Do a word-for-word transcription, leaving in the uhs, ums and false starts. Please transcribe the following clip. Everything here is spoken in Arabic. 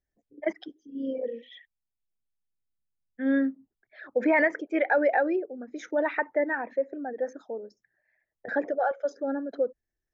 ناس كتير. امم وفيها ناس كتير قوي قوي، ومفيش ولا حد انا عارفاه في المدرسة خالص. دخلت بقى الفصل وانا متوترة.